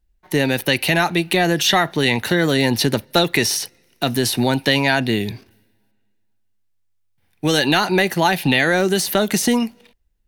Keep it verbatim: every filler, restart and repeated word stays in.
them if they cannot be gathered sharply and clearly into the focus of this one thing I do. Will it not make life narrow, this focusing?